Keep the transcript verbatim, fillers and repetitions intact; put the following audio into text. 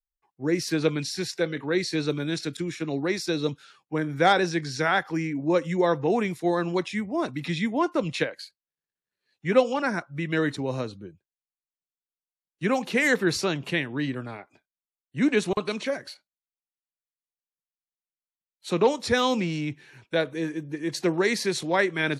racism and systemic racism and institutional racism when that is exactly what you are voting for and what you want, because you want them checks. You don't want to ha- be married to a husband. You don't care if your son can't read or not. You just want them checks. So don't tell me that it's the racist white man